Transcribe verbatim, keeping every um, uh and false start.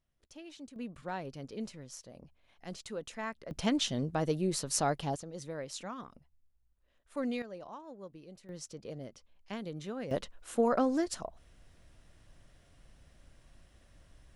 Expectation to be bright and interesting, and to attract attention by the use of sarcasm is very strong. For nearly all will be interested in it and enjoy it for a little.